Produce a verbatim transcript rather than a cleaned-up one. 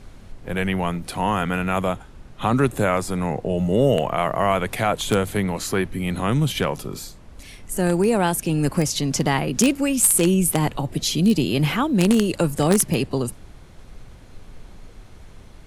at any one time, and another one hundred thousand or, or more are, are either couch surfing or sleeping in homeless shelters. So we are asking the question today, did we seize that opportunity, and how many of those people have